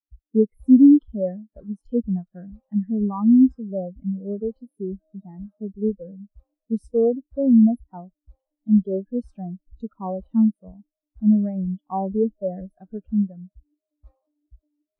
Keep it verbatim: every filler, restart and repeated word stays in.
the exceeding care that was taken of her, and her longing to live in order to see again her Bluebird, restored Philomena's health, and gave her strength to call a council and arrange all the affairs of her kingdom.